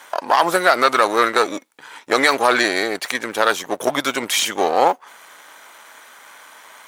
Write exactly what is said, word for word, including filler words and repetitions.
아무 생각 안 나더라고요. 그러니까 영양 관리 특히 좀 잘하시고 고기도 좀 드시고